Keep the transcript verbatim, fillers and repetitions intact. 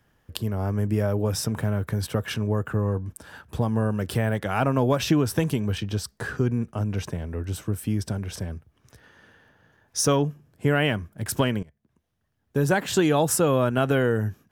You know, maybe I was some kind of construction worker or plumber or mechanic. I don't know what she was thinking, but she just couldn't understand or just refused to understand. So here I am explaining it. There's actually also another